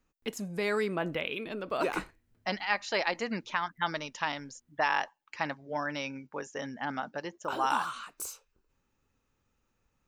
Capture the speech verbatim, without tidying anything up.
It's very mundane in the book. Yeah. And actually, I didn't count how many times that kind of warning was in Emma, but it's a, a lot. lot.